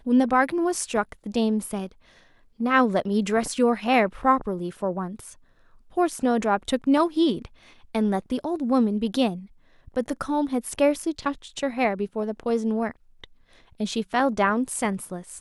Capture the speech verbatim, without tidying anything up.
When the bargain was struck, the dame said, "Now let me dress your hair properly for once." Poor Snowdrop took no heed, and let the old woman begin. But the comb had scarcely touched her hair before the poison worked, and she fell down senseless.